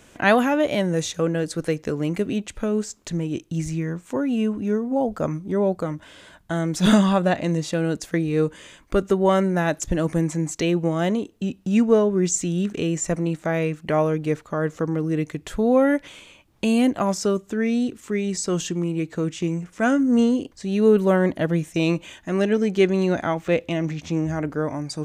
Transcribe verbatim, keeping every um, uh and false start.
I will have it in the show notes with like the link of each post to make it easier for you. You're welcome. You're welcome. Um, so I'll have that in the show notes for you. But the one that's been open since day one, y- you will receive a seventy-five dollars gift card from Merlita Couture and also three free social media coaching from me. So you would learn everything. I'm literally giving you an outfit and I'm teaching you how to grow on social